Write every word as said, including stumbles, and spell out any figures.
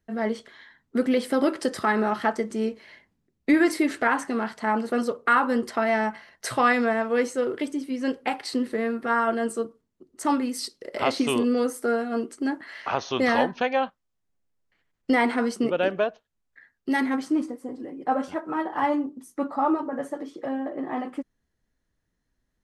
weil ich wirklich verrückte Träume auch hatte, die übelst viel Spaß gemacht haben. Das waren so Abenteuerträume, wo ich so richtig wie so ein Actionfilm war und dann so Zombies Hast du, erschießen musste und ne, hast du einen ja. Traumfänger Nein, habe ich über nicht. deinem Bett? Nein, habe ich nicht tatsächlich. Aber ich habe mal eins bekommen, aber das habe ich äh, in einer Kiste.